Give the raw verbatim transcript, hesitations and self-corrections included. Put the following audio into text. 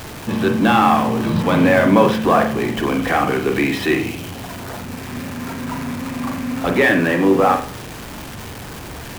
that now is when they're most likely to encounter the V C. Again, they move out.